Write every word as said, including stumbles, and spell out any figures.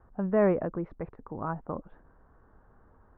A very ugly spectacle, I thought.